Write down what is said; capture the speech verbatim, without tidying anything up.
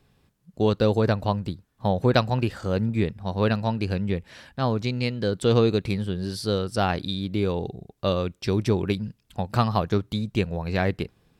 我的回档框底，哦，回档框底很远，哦，回档框底很远。那我今天的最后一个停损是设在一六九九零，哦，刚好就低点往下一点，